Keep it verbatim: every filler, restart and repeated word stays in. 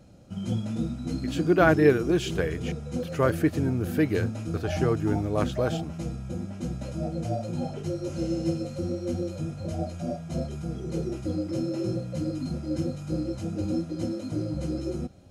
It's a good idea at this stage to try fitting in the figure that I showed you in the last lesson.